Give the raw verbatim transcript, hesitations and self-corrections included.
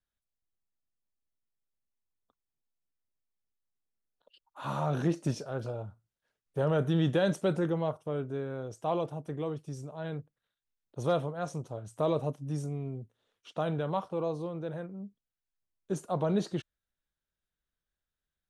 Ah, richtig, Alter. Wir haben ja irgendwie Dance Battle gemacht, weil der Star-Lord hatte, glaube ich, diesen einen, das war ja vom ersten Teil. Star-Lord hatte diesen Stein der Macht oder so in den Händen, ist aber nicht